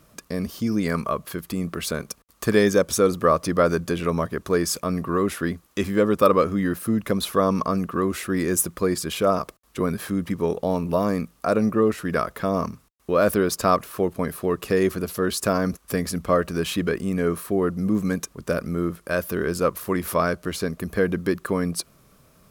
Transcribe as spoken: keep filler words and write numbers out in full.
and helium up fifteen percent. Today's episode is brought to you by the digital marketplace Ungrocery. If you've ever thought about who your food comes from, Ungrocery is the place to shop. Join the food people online at ungrocery dot com. Well, Ether has topped four point four K for the first time, thanks in part to the Shiba Inu forward movement. With that move, Ether is up forty-five percent compared to Bitcoin's